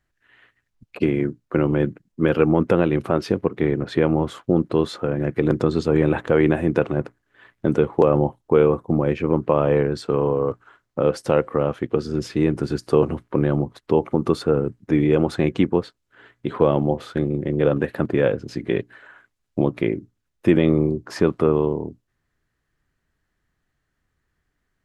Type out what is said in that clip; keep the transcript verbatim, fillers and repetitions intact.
que bueno, me, me remontan a la infancia porque nos íbamos juntos. En aquel entonces habían las cabinas de internet. Entonces jugábamos juegos como Age of Empires o uh, StarCraft y cosas así. Entonces todos nos poníamos, todos juntos, eh, dividíamos en equipos y jugábamos en, en grandes cantidades. Así que como que tienen cierto